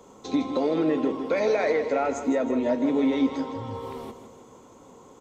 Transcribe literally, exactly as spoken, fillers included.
कि कौम ने जो पहला एतराज किया बुनियादी वो यही था